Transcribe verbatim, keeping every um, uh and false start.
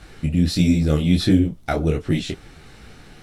you do see these on YouTube, I would appreciate it.